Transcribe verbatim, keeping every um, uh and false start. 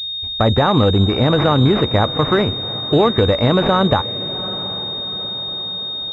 by downloading the Amazon Music app for free, or go to Amazon dot com.